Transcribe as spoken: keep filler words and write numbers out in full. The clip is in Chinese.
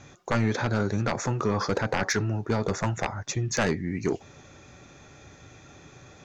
关于他的领导风格和他达至目标的方法均在于有